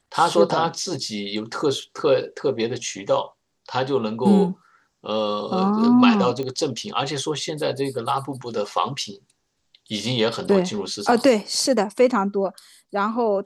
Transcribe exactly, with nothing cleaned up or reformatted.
他说他自己有特殊特特别的渠道，他就能够、嗯、呃、哦、买到这个正品，而且说现在这个拉布布的仿品已经也很多进入市场啊，对，是的，非常多。然后